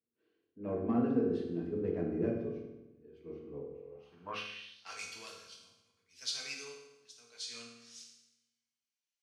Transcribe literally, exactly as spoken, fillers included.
normales de designación de candidatos. Es los, los, los más habituales, ¿no? Lo que quizás ha habido en esta ocasión